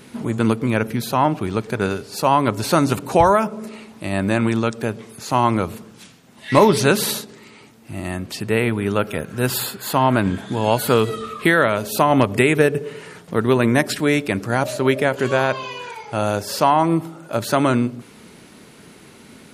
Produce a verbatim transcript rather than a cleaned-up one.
We've been looking at a few psalms. We looked at a song of the sons of Korah, and then we looked at the song of Moses. And today we look at this psalm, and we'll also hear a psalm of David, Lord willing, next week, and perhaps the week after that, a song of someone